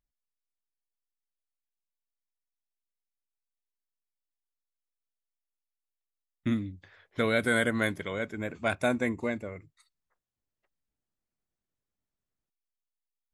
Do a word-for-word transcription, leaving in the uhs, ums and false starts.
Mm, Lo voy a tener en mente, lo voy a tener bastante en cuenta, bro.